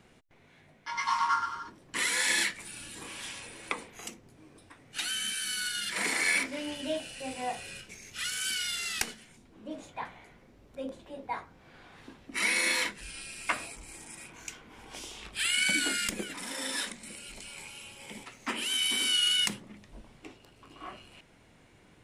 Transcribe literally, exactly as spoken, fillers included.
できた。できてた。